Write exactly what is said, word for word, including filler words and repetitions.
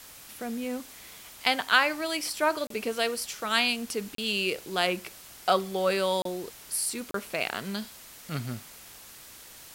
from you. And I really struggled because I was trying to be like a loyal super fan. Mm-hmm.